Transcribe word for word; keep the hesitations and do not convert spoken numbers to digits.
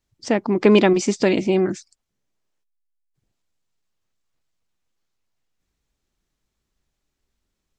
O sea, como que mira mis historias y demás.